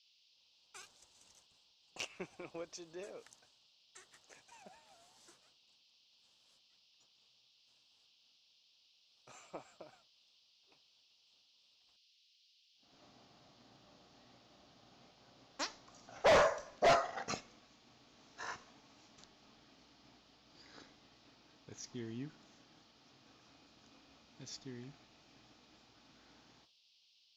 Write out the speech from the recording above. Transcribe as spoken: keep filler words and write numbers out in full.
What'd you do? That scare you? That scare you?